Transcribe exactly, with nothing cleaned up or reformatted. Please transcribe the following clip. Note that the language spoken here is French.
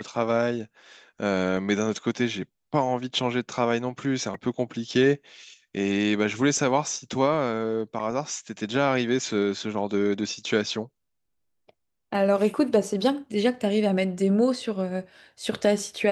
le travail, euh, mais d'un autre côté, j'ai pas envie de changer de travail non plus, c'est un peu compliqué. Et bah, je voulais savoir si toi, euh, par hasard, si t'étais déjà arrivé ce, ce genre de, de situation. Alors écoute, bah, c'est bien que- déjà que tu arrives à mettre des mots sur, euh, sur ta situation.